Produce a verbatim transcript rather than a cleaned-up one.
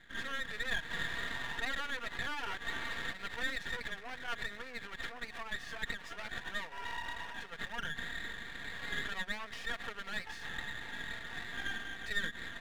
Turns it in. Right under the pad, and the Braves take a one nothing lead with twenty-five seconds left to go. To the corner. It's been a long shift for the Knights. Tiered.